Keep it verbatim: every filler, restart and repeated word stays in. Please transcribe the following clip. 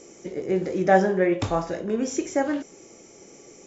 it, it doesn't really cost like maybe six seven